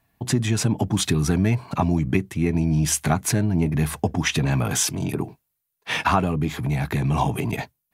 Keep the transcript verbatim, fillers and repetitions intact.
Pocit, že jsem opustil Zemi a můj byt je nyní ztracen někde v opuštěném vesmíru. Hádal bych v nějaké mlhovině.